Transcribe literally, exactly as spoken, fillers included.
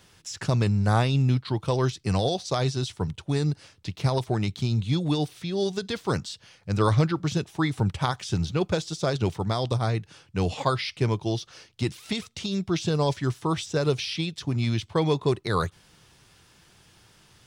come in nine neutral colors in all sizes from twin to California King. You will feel the difference. And they're one hundred percent free from toxins, no pesticides, no formaldehyde, no harsh chemicals. Get fifteen percent off your first set of sheets when you use promo code ERIC.